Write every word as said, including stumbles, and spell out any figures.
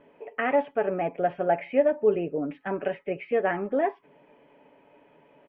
Ara es permet la selecció de polígons amb restricció d'angles